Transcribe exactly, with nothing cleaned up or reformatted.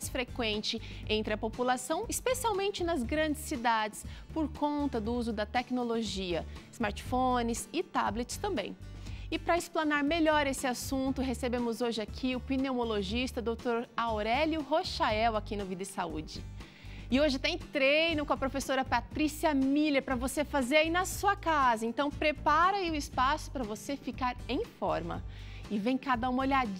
frequente entre a população, especialmente nas grandes cidades, por conta do uso da tecnologia, smartphones e tablets também. E para explanar melhor esse assunto, recebemos hoje aqui o pneumologista doutor Aurélio Rochael aqui no Vida e Saúde. E hoje tem treino com a professora Patrícia Miller para você fazer aí na sua casa. Então prepara aí o espaço para você ficar em forma. E vem cá dar uma olhadinha